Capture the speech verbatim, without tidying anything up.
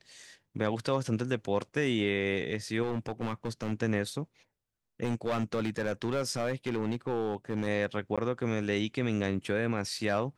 Me ha gustado bastante el deporte y he, he sido un poco más constante en eso. En cuanto a literatura, sabes que lo único que me recuerdo que me leí que me enganchó demasiado